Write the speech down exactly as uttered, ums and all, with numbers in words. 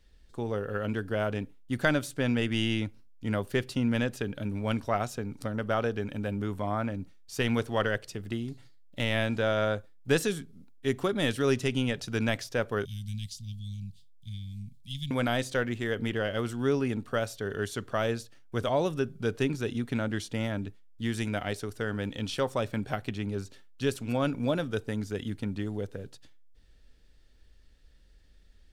school or, or undergrad, and you kind of spend maybe, you know, fifteen minutes in, in one class and learn about it and, and then move on. And same with water activity. And uh, this is equipment is really taking it to the next step or the next level. And um, even when I started here at Meter, I, I was really impressed or, or surprised with all of the, the things that you can understand using the isotherm, and, and shelf life in packaging is just one one of the things that you can do with it.